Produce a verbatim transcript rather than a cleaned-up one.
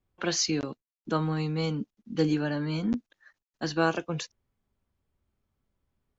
Sota la pressió del moviment d'alliberament es va reconstruir.